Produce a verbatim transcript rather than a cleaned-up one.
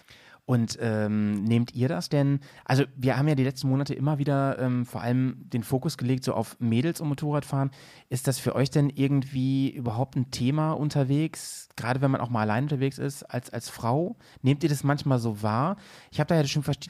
Und ähm, nehmt ihr das denn, also wir haben ja die letzten Monate immer wieder ähm, vor allem den Fokus gelegt so auf Mädels und Motorradfahren. Ist das für euch denn irgendwie überhaupt ein Thema unterwegs, gerade wenn man auch mal allein unterwegs ist als, als Frau? Nehmt ihr das manchmal so wahr? Ich habe da ja schon